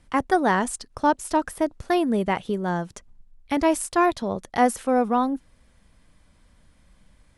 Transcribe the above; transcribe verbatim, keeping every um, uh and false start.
At the last, Klopstock said plainly that he loved, and I startled as for a wrong